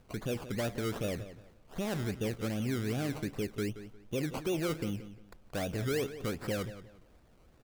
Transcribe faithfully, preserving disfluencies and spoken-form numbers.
protects the back of his head. Sad as it does when I move around too quickly, yet it's still working. Glad to hear it, Kurt said.